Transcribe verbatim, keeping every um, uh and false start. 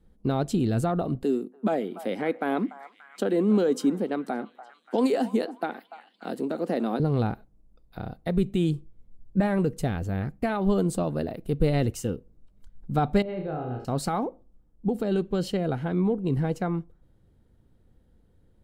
nó chỉ là dao động từ bảy phẩy hai tám cho đến mười chín phẩy năm tám. Có nghĩa hiện tại à, chúng ta có thể nói rằng là à, ép pê tê đang được trả giá cao hơn so với lại cái pê e lịch sử. Và pê e giê là sáu mươi sáu, book value per share là hai mươi mốt nghìn hai trăm